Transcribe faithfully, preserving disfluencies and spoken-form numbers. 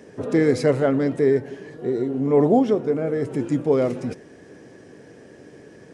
Ustedes es realmente eh, un orgullo tener este tipo de artistas.